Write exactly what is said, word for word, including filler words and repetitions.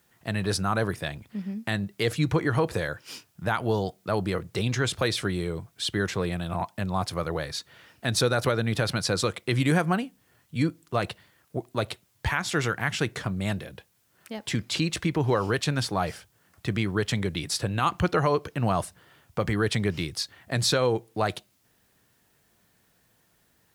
and it is not everything. Mm-hmm. And if you put your hope there, that will that will be a dangerous place for you spiritually and in, all, in lots of other ways. And so that's why the New Testament says, look, if you do have money, you like like pastors are actually commanded yep. to teach people who are rich in this life to be rich in good deeds, to not put their hope in wealth, but be rich in good deeds. And so like